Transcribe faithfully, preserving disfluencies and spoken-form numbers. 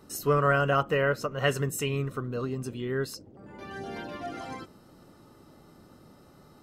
swimming around out there, something that hasn't been seen for millions of years.